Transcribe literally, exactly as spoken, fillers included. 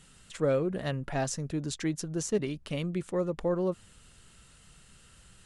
road and passing through the streets of the city came before the portal of